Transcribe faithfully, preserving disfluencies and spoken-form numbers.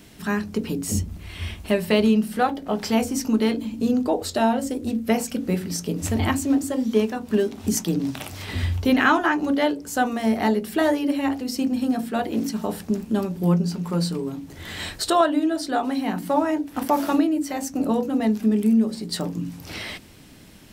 fra Depets. Her vil fat i en flot og klassisk model i en god størrelse i vasket bøffelskin, så den er simpelthen så lækker blød i skinnen. Det er en aflang model, som er lidt flad i det her, det vil sige, at den hænger flot ind til hoften, når man bruger den som crossover. Stor lynlåslomme her foran, og for at komme ind i tasken åbner man den med lynlås i toppen.